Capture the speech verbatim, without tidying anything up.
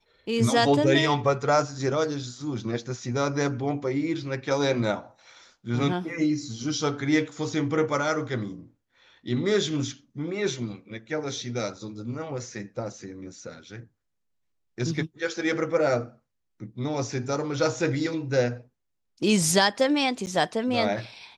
Que não voltariam para Exatamente. trás e dizer: olha, Jesus, nesta cidade é bom para ir, naquela é não. Jesus não Aham. queria isso, Jesus só queria que fossem preparar o caminho. E mesmo, mesmo naquelas cidades onde não aceitassem a mensagem, esse Uhum. caminho já estaria preparado. Porque não aceitaram, mas já sabiam da, Exatamente, não exatamente. é?